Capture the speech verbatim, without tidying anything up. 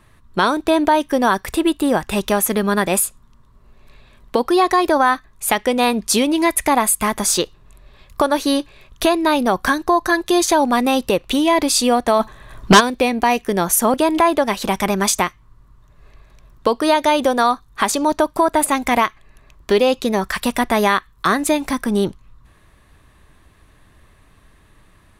マウンテンバイクのアクティビティを提供するものです。僕やガイドは昨年じゅうにがつからスタートし、この日、県内の観光関係者を招いて ピーアール しようと、マウンテンバイクの草原ライドが開かれました。僕やガイドの橋本幸太さんから、ブレーキのかけ方や安全確認、